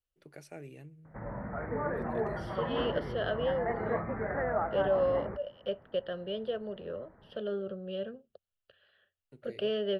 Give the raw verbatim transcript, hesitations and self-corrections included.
¿Tu casa habían mascotas? Sí, o sea, había uno, pero es que también ya murió, se lo durmieron, Ok. porque